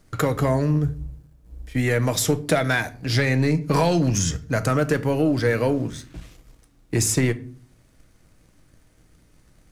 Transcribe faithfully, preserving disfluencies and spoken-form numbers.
cocombe, puis un morceau de tomate, gêné, rose. La tomate n'est pas rouge, elle est rose. Et c'est